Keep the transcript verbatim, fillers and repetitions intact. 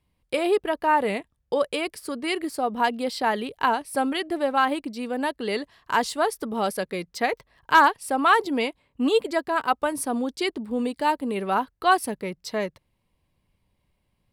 एहि प्रकारेँ ओ एक सुदीर्घ, सौभाग्यशाली आ समृद्ध वैवाहिक जीवनक लेल आश्वस्त भऽ सकैत छथि आ समाजमे नीक जकाँ अपन समुचित भूमिकाक निर्वाह कऽ सकैत छथि।